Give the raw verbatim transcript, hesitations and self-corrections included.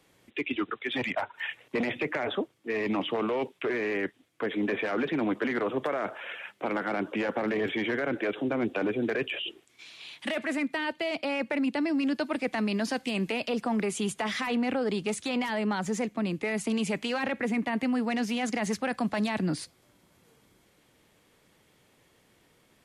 que yo creo que sería, en este caso, eh, no solo eh, pues indeseable, sino muy peligroso para, para la garantía, para el ejercicio de garantías fundamentales en derechos. Representante, eh, permítame un minuto porque también nos atiende el congresista Jaime Rodríguez, quien además es el ponente de esta iniciativa. Representante, muy buenos días, gracias por acompañarnos.